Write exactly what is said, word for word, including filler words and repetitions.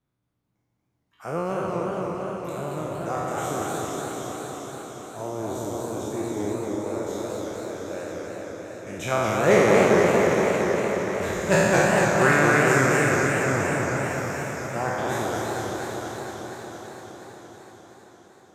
I don't know. I don't know. I don't know. Doctor Seuss. All these people. And John Hay.